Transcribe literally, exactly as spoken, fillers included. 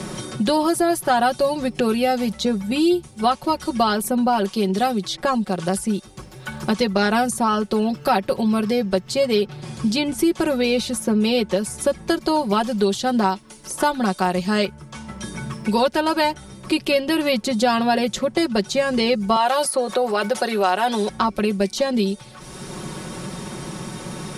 ਦੋ ਹਜ਼ਾਰ ਸਤਾਰਾਂ ਤੋਂ ਵਿਕਟੋਰੀਆ ਵਿੱਚ ਵੀਹ ਵੱਖ-ਵੱਖ ਬਾਲ ਸੰਭਾਲ ਕੇਂਦਰਾਂ ਵਿੱਚ ਕੰਮ ਕਰਦਾ ਸੀ ਅਤੇ ਬਾਰਾਂ ਸਾਲ ਤੋਂ ਘੱਟ ਉਮਰ ਦੇ ਬੱਚੇ ਦੇ ਜਿਨਸੀ ਪ੍ਰਵੇਸ਼ ਸਮੇਤ ਸੱਤਰ ਤੋਂ ਵੱਧ ਦੋਸ਼ਾਂ ਦਾ ਸਾਹਮਣਾ ਕਰ ਰਿਹਾ ਹੈ। ਗੌਰਤਲਬ ਹੈ ਕਿ ਕੇਂਦਰ ਵਿੱਚ ਜਾਣ ਵਾਲੇ ਛੋਟੇ ਬੱਚਿਆਂ ਦੇ ਬਾਰਾਂ ਸੌ ਤੋਂ ਵੱਧ ਪਰਿਵਾਰਾਂ ਨੂੰ ਆਪਣੇ ਬੱਚਿਆਂ ਦੀ